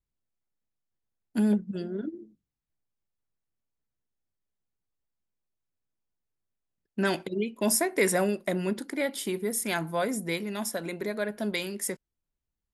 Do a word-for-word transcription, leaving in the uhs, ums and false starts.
Uhum. Não, ele com certeza é, um, é muito criativo e assim, a voz dele, nossa, lembrei agora também que você